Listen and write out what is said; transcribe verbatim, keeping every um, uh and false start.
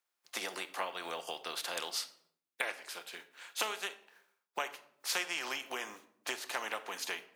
the Elite probably will hold those titles. I think so too. So is it, like, say the Elite win this coming up Wednesday,